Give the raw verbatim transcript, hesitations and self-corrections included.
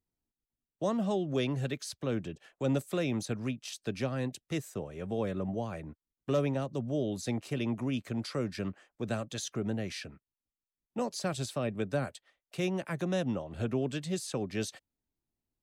One whole wing had exploded when the flames had reached the giant pithoi of oil and wine, blowing out the walls and killing Greek and Trojan without discrimination. Not satisfied with that, King Agamemnon had ordered his soldiers